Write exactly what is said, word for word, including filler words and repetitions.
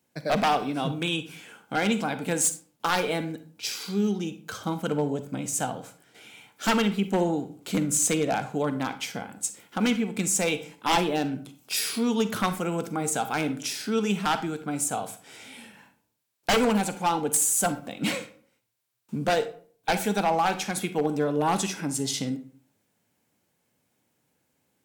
about, you know, me or anything like that, because I am truly comfortable with myself. How many people can say that who are not trans? How many people can say, I am truly comfortable with myself. I am truly happy with myself. Everyone has a problem with something. But I feel that a lot of trans people, when they're allowed to transition,